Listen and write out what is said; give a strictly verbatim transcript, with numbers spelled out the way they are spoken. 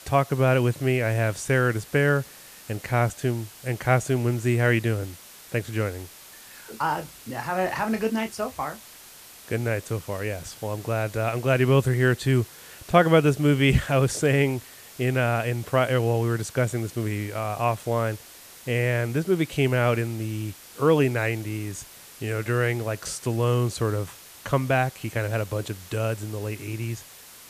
talk about it with me, I have Sarah Despair and Costume and Costume Whimsy. How are you doing? Thanks for joining. Uh, having having a good night so far. Good night so far. Yes. Well, I'm glad. Uh, I'm glad you both are here to talk about this movie. I was saying in uh, in prior while we were discussing this movie uh, offline, and this movie came out in the early nineties. You know, during like Stallone's sort of comeback. He kind of had a bunch of duds in the late eighties,